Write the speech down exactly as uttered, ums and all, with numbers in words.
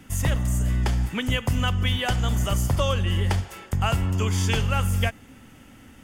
Сердце мне б на пьяном застолье от души разгорелось.